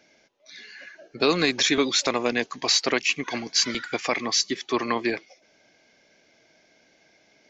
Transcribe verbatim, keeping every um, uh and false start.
Byl nejdříve ustanoven jako pastorační pomocník ve farnosti v Turnově.